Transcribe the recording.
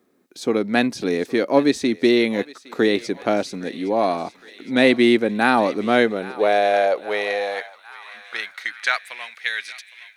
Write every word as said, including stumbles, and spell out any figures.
sort of mentally, if you're obviously being a creative person that you are, maybe even now at the moment where we're being cooped up for long periods of time,